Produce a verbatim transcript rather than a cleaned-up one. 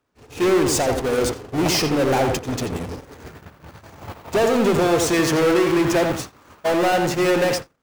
here in South Wales, we shouldn't allow to continue. Dozens of horses were illegally dumped on land here next